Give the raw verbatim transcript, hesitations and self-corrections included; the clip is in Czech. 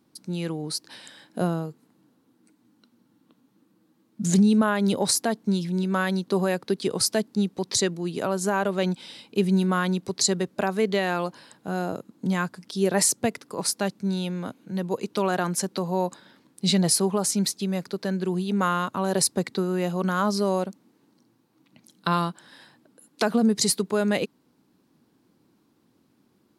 růst, vnímání ostatních, vnímání toho, jak to ti ostatní potřebují, ale zároveň i vnímání potřeby pravidel, nějaký respekt k ostatním nebo i tolerance toho, že nesouhlasím s tím, jak to ten druhý má, ale respektuju jeho názor. A takhle my přistupujeme i